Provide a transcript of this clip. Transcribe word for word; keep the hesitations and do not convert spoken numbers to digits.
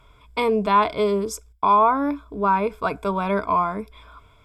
and that is R, life, like the letter R,